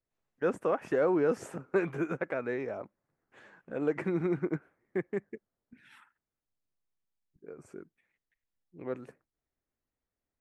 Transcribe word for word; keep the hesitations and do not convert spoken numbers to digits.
يا اسطى وحشه قوي يا اسطى انت بتضحك على ايه يا عم؟ قال لك يا سيدي. قول لي.